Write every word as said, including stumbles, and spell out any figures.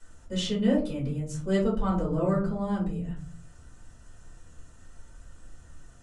The Chinook Indians live upon the lower Columbia.